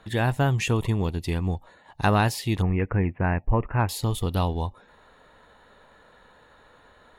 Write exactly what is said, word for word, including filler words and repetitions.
这 F M 收听我的节目， iOS 系统也可以在 Podcast 搜索到我。